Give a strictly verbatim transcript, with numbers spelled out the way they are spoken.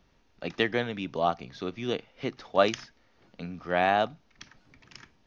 Like, they're gonna be blocking. So if you like hit twice and grab,